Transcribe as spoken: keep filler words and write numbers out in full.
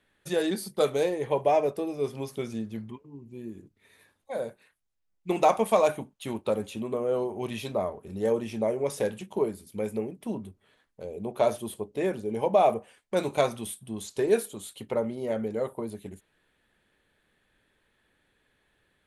Fazia isso também, roubava todas as músicas de, de blues. E... É, não dá pra falar que o, que o Tarantino não é o- original. Ele é original em uma série de coisas, mas não em tudo. É, no caso dos roteiros, ele roubava. Mas no caso dos, dos textos, que pra mim é a melhor coisa que ele